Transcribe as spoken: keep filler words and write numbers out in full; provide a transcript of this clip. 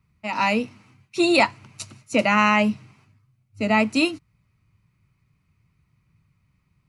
ไอ้พี่อะเสียดายเสียดายจริง